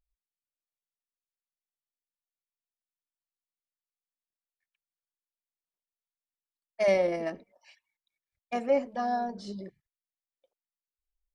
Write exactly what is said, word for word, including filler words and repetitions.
É, é verdade.